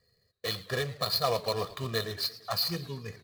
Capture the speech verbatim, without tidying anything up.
El tren pasaba por los túneles haciendo un